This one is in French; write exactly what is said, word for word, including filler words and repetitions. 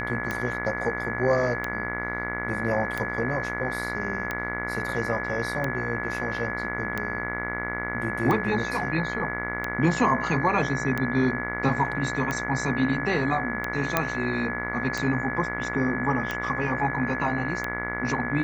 de d'ouvrir ta propre boîte ou devenir entrepreneur, je pense que c'est c'est très intéressant de, de changer un petit peu de, de, de, Oui, de bien sûr, métier. bien sûr. Bien sûr, après, voilà, j'essaie de, de- d'avoir plus de responsabilités. Et là, déjà, j'ai, avec ce nouveau poste, puisque voilà, je travaillais avant comme data analyst. Aujourd'hui,